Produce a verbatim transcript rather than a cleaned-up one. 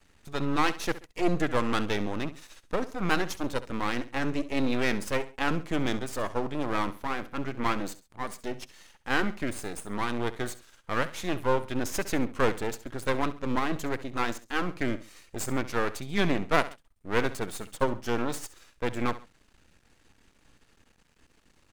The night shift ended on Monday morning. Both the management at the mine and the N U M say AMCU members are holding around five hundred miners hostage. AMCU says the mine workers are actually involved in a sit-in protest because they want the mine to recognize AMCU as the majority union. But relatives have told journalists they do not